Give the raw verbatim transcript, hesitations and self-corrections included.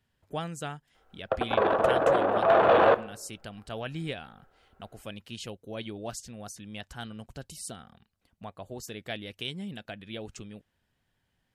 kwanza, ya pili na tatu ya mwaka elfu mbili kumi na sita mtawalia na kufanikisha ukuaji wa wastani wa asilimia tano nukta tisa. Mwaka huu serikali ya Kenya inakadiria uchumi